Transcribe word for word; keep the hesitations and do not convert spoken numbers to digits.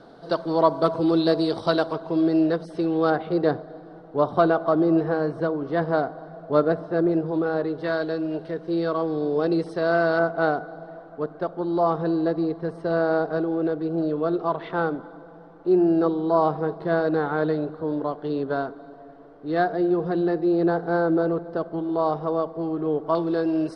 اتقوا ربكم الذي خلقكم من نفس واحدة وخلق منها زوجها وبث منهما رجالا كثيرا ونساء واتقوا الله الذي تساءلون به والأرحام إن الله كان عليكم رقيبا. يا أيها الذين آمنوا اتقوا الله وقولوا قولا